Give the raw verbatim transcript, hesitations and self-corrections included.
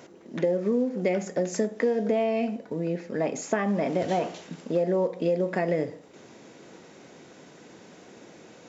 the roof there's a circle there with like sun like that, right? Yellow yellow colour.